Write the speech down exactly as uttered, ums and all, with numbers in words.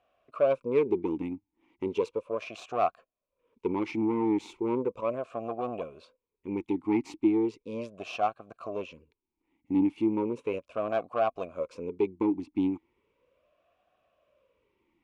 The craft neared the building, and just before she struck, the Martian warriors swarmed upon her from the windows, and with their great spears eased the shock of the collision, and in a few moments they had thrown out grappling hooks, and the big boat was being